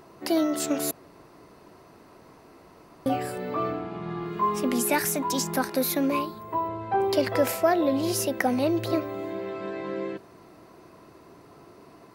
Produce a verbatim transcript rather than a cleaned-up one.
C'est bizarre cette histoire de sommeil. Quelquefois, le lit, c'est quand même bien.